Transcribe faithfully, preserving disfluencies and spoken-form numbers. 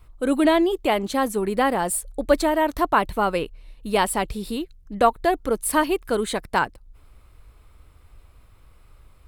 रुग्णांनी त्यांच्या जोडीदारास उपचारार्थ पाठवावे यासाठीही डॉक्टर प्रोत्साहित करू शकतात.